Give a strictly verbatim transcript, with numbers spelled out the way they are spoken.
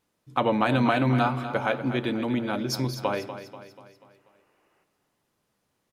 Aber meiner Meinung nach behalten wir den Nominalismus bei.